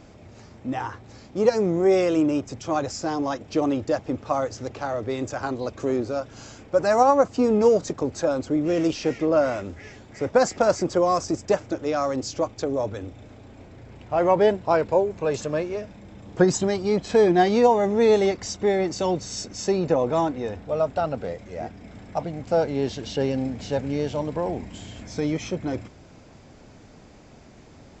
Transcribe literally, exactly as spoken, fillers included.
Nah, you don't really need to try to sound like Johnny Depp in Pirates of the Caribbean to handle a cruiser, but there are a few nautical terms we really should learn. So the best person to ask is definitely our instructor, Robin. Hi, Robin. Hi, Paul. Pleased to meet you. Pleased to meet you too. Now, you're a really experienced old sea dog, aren't you? Well, I've done a bit, yeah. I've been thirty years at sea and seven years on the Broads. So you should know